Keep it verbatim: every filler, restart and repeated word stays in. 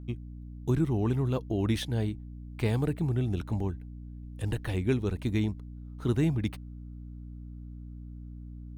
ഒരു റോളിനുള്ള ഓഡിഷനായി ക്യാമറയ്ക്ക് മുന്നിൽ നിൽക്കുമ്പോൾ എന്റെ കൈകൾ വിറയ്ക്കുകയും ഹൃദയമിടിക്ക